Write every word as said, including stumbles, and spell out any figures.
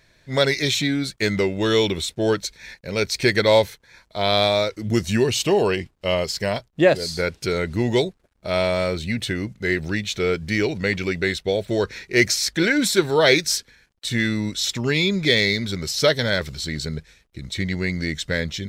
money issues in the world of sports. And let's kick it off uh, with your story, uh, Scott. Yes. That, that uh, Google, uh, YouTube, they've reached a deal with Major League Baseball for exclusive rights to stream games in the second half of the season, continuing the expansion